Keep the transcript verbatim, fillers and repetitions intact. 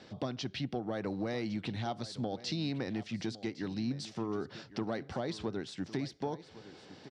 a bunch of people right away. You can have a small team, and if you just get your leads for the right price, whether it's through Facebook